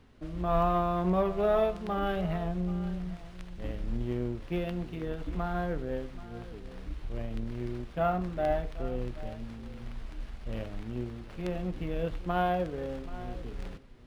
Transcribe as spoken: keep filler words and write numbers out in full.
Mama, rub my hand, and you can kiss my red lips when you come back again, and you can kiss my red lips.